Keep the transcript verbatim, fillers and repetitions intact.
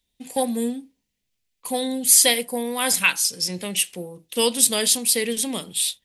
em comum com, se- com as raças. Então, tipo, todos nós somos seres humanos.